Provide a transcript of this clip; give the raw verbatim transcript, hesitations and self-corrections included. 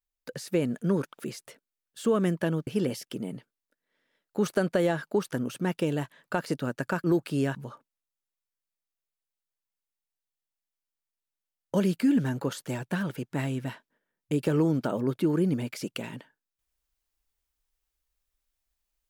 Sven Nordqvist. Suomentanut Hileskinen. Kustantaja Kustannus Mäkelä, kaksituhattakaksi. Lukija Vo. Oli kylmän kostea talvipäivä, eikä lunta ollut juuri nimeksikään.